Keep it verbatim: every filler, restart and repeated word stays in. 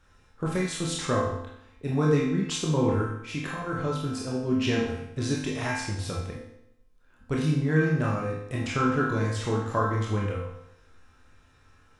Her face was troubled, and when they reached the motor, she caught her husband's elbow gently, as if to ask him something. But he merely nodded and turned her glance toward Cargan's window.